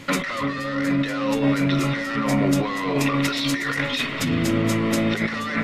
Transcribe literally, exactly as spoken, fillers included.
Uncover and delve into the paranormal world of the spirit. The kind